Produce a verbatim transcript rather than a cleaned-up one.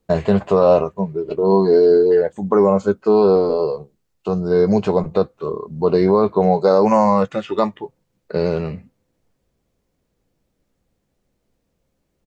Eh, Tienes toda la razón. Desde luego que el fútbol y baloncesto eh, son de mucho contacto. Voleibol, como cada uno está en su campo. eh,